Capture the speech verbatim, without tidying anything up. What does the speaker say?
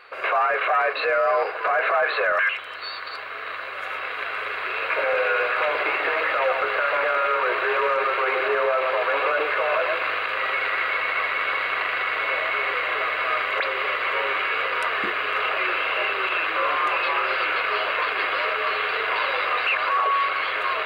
five five zero, five five zero. Uh, twenty-six Alpha Tango with zero three zero from England, calling.